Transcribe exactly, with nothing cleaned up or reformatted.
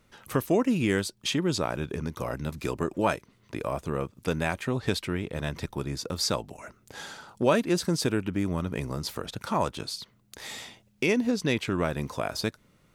For forty years, she resided in the garden of Gilbert White, the author of The Natural History and Antiquities of Selborne. White is considered to be one of England's first ecologists. In his nature writing classic,